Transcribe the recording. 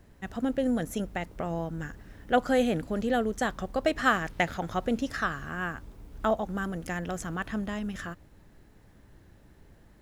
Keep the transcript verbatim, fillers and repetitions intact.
เพราะมันเป็นเหมือนสิ่งแปลกปลอมอะเราเคยเห็นคนที่เรารู้จักเขาก็ไปผ่าแต่ของเขาเป็นที่ขาเอาออกมาเหมือนกันเราสามารถทำได้ไหมคะ